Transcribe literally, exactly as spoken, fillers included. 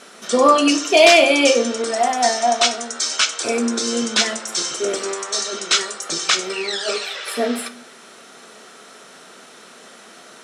Boy, you came around and you knocked it down, knocked it down. Some